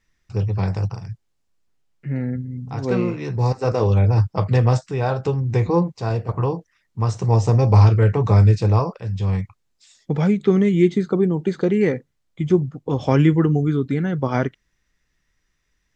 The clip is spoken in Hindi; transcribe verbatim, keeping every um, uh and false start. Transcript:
करके फायदा कहाँ है। हम्म, आजकल वही। ये बहुत ज्यादा हो रहा है ना, अपने मस्त यार तुम देखो, चाय पकड़ो, मस्त मौसम में बाहर बैठो, गाने चलाओ, एंजॉय। और भाई तुमने ये चीज कभी नोटिस करी है कि जो हॉलीवुड मूवीज होती है ना, बाहर